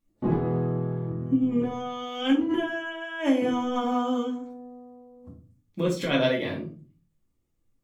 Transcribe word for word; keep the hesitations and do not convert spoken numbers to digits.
Let's try that again.